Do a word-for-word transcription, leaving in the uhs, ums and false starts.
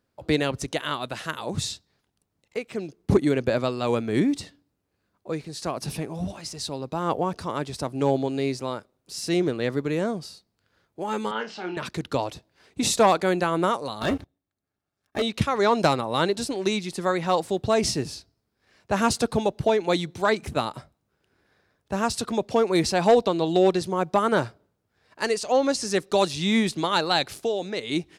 being able to get out of the house, it can put you in a bit of a lower mood. Or you can start to think, oh, what is this all about? Why can't I just have normal knees like seemingly everybody else? Why am I so knackered, God? You start going down that line, and you carry on down that line. It doesn't lead you to very helpful places. There has to come a point where you break that. There has to come a point where you say, hold on, the Lord is my banner. And it's almost as if God's used my leg for me